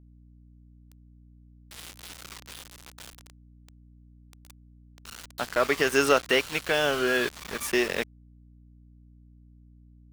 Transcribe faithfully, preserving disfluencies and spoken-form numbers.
Acaba que às vezes a técnica é, é, ser, é